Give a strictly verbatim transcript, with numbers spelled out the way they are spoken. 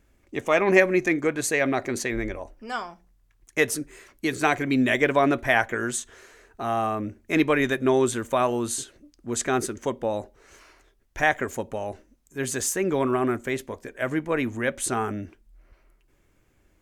If I don't have anything good to say, I'm not going to say anything at all. No. It's it's not going to be negative on the Packers. Um, anybody that knows or follows Wisconsin football, Packer football, there's this thing going around on Facebook that everybody rips on